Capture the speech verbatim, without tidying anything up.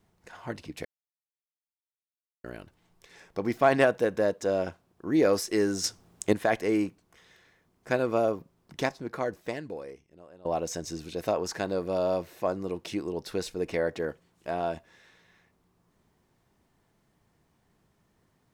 Hard to keep track around. But we find out that, that uh, Rios is, in fact, a kind of a Captain Picard fanboy in a, in a lot of senses, which I thought was kind of a fun little, cute little twist for the character. Uh,